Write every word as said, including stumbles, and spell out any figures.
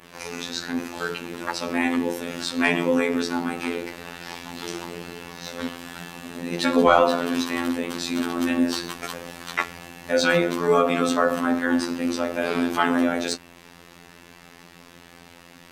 It was just kind of working for some manual things. So manual labor is not my gig. So it took a while to understand things, you know, and then as, as I grew up, you know, it was hard for my parents and things like that, and then finally I just